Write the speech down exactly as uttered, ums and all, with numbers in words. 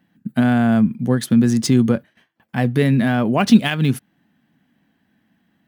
Um, work's been busy too, but I've been uh, watching Avenue